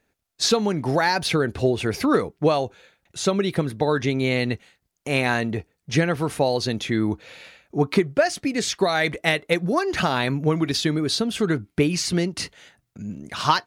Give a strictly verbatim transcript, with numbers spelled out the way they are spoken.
someone grabs her and pulls her through. Well, somebody comes barging in and Jennifer falls into what could best be described at, at one time, one would assume it was some sort of basement, hot